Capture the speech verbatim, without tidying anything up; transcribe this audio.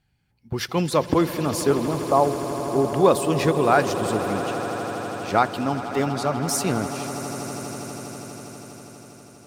Buscamos apoio financeiro mensal ou doações regulares dos ouvintes, já que não temos anunciantes.